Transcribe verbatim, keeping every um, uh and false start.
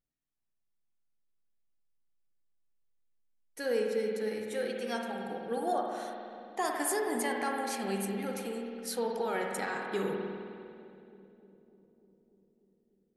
对对对，就一定要通过。如果但可是人家到目前为止没有听说过人家有